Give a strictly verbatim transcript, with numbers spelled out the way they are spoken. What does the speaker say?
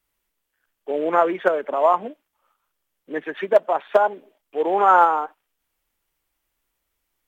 con una visa de trabajo, necesita pasar por una